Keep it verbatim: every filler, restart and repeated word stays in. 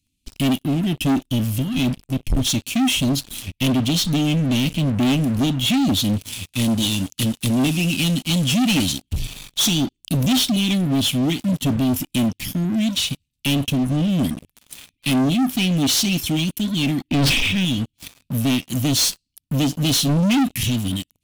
in order to avoid the persecutions and to just being back and being good Jews and and uh, and, and living in, in Judaism. So this letter was written to both encourage and to warn. And one thing we see throughout the letter is how that this this, this new covenant